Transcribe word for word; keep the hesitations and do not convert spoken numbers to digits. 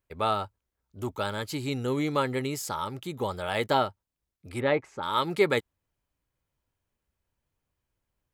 हेबा, दुकानाची ही नवी मांडणी सामकी गोंदळायता. गिरायक सामकें बे